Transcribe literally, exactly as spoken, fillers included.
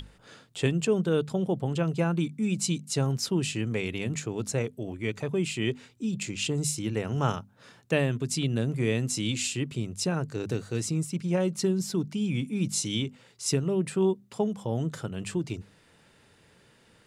沉重的通货膨胀压力预计将促使美联储在五月开会时一举升息两码，但不计能源及食品价格的核心 C P I 增速低于预期，显露出通膨可能触顶。